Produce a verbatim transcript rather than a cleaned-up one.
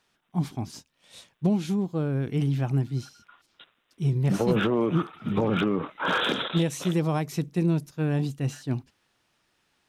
en France. Bonjour euh, Elie Varnavi. Et merci. Bonjour, bonjour. Merci d'avoir accepté notre invitation.